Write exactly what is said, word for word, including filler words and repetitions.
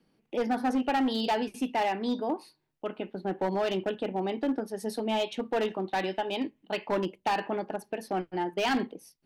Es más fácil para mí ir a visitar amigos, porque pues me puedo mover en cualquier momento, entonces eso me ha hecho, por el contrario, también reconectar con otras personas de antes.